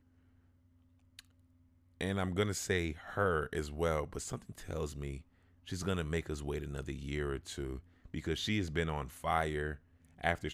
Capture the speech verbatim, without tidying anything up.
And I'm going to say her as well, but something tells me she's going to make us wait another year or two because she has been on fire after